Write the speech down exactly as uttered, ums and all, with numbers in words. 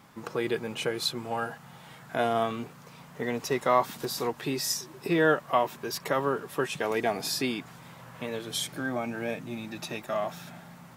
complete it and then show you some more. Um, you're going to take off this little piece here off this cover. First you got to lay down the seat, and there's a screw under it you need to take off.